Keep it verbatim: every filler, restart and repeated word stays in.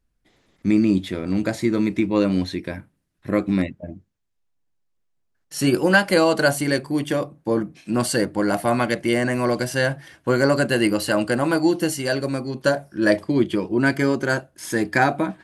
Mi nicho, nunca ha sido mi tipo de música. Rock metal. Sí, una que otra sí le escucho por, no sé, por la fama que tienen o lo que sea, porque es lo que te digo, o sea, aunque no me guste, si algo me gusta, la escucho. Una que otra se escapa,